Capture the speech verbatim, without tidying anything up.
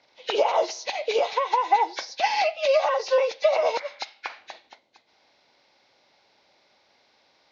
Yes, yes, yes, we did.